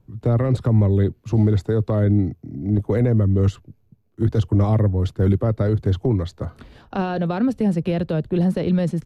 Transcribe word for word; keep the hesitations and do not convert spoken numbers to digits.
tämä Ranskan malli sun mielestä jotain niin kuin enemmän myös yhteiskunnan arvoista ja ylipäätään yhteiskunnasta? No varmastihan se kertoo, että kyllähän se ilmeisesti